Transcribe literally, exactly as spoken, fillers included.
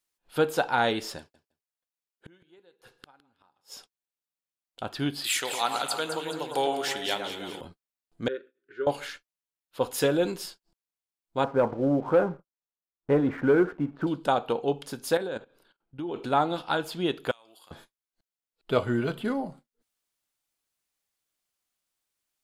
voor te eisen. Hoe je het van has. Dat hört sich schon an, als wenn wir in der Bosche gegangen wären. Mit George erzählend, was wir brauchen, Heli schläft die Zutaten abzuzählen, dauert länger als wir es gauchen. Der hört ja.